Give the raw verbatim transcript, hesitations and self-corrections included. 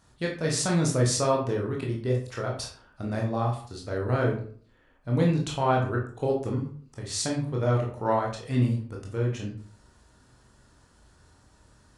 Yet they sang as they sailed their rickety death traps, and they laughed as they rowed. And when the tide rip caught them, they sank without a cry to any but the Virgin.